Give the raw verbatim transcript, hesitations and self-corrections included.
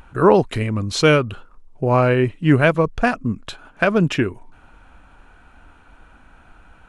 Girl came and said, "Why, you have a patent, haven't you?"